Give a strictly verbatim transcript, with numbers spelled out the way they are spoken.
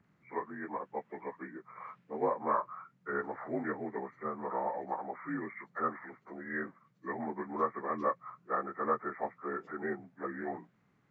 السعوديه مع الضفه الغربيه، سواء مع مفهوم يهوذا والسامره او مع مصير السكان الفلسطينيين اللي هم بالمناسبه هلا يعني ثلاثة فاصلة اثنين مليون